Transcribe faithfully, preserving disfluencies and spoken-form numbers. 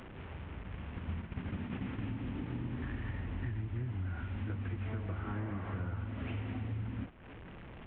And again, the, the picture behind the